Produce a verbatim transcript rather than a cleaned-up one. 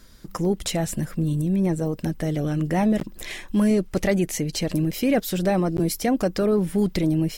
Клуб частных мнений. Меня зовут Наталья Лангамер. Мы по традиции в вечернем эфире обсуждаем одну из тем, которую в утреннем эфире